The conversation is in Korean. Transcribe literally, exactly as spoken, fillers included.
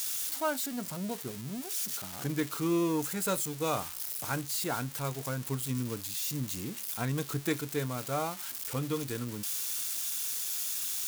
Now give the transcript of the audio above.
투할 수 있는 방법이 없는 겁니까? 근데 그 회사 수가 많지 않다고 과연 볼 수 있는 건지 아니면 그때 그때마다 변동이 되는 건지.